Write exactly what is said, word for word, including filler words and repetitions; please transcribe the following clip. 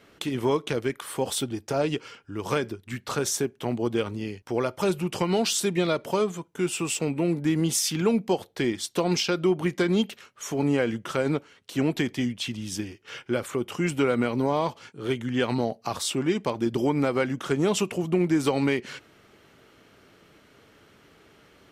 qui évoque avec force détail le raid du treize septembre dernier. Pour la presse d'outre-Manche, c'est bien la preuve que ce sont donc des missiles longue portée Storm Shadow britanniques fournis à l'Ukraine qui ont été utilisés. La flotte russe de la mer Noire, régulièrement harcelée par des drones navals ukrainiens, se trouve donc désormais